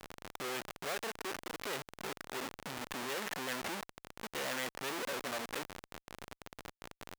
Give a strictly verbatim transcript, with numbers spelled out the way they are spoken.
So what are the okay? It will be well lengthy, okay, and it's very economical.